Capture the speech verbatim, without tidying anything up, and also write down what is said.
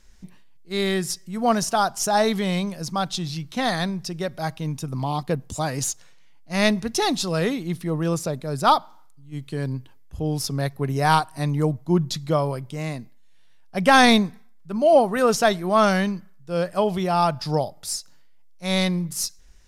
is you want to start saving as much as you can to get back into the marketplace. And potentially, if your real estate goes up, you can pull some equity out and you're good to go again. Again, the more real estate you own, the L V R drops. And